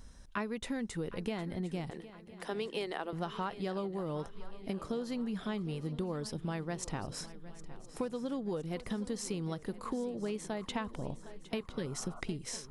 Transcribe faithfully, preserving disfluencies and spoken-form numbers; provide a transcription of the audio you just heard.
I returned to it again and again, coming in out of the hot yellow world and closing behind me the doors of my rest house. For the little wood had come to seem like a cool wayside chapel, a place of peace.